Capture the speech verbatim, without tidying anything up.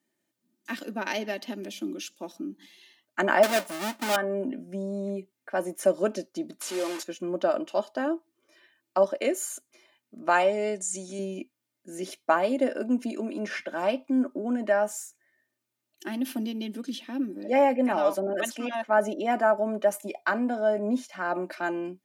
Ach, über Albert haben wir schon gesprochen. An Albert sieht man, wie quasi zerrüttet die Beziehung zwischen Mutter und Tochter auch ist, weil sie sich beide irgendwie um ihn streiten, ohne dass eine von denen den wirklich haben will. Ja, ja, genau, genau. Sondern Manchmal es geht quasi eher darum, dass die andere nicht haben kann,